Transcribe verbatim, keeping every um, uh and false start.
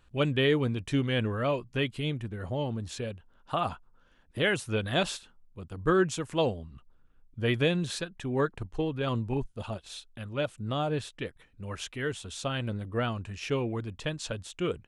One day when the two men were out, they came to their home and said, "Ha, there's the nest, but the birds are flown." They then set to work to pull down both the huts, and left not a stick, nor scarce a sign on the ground to show where the tents had stood.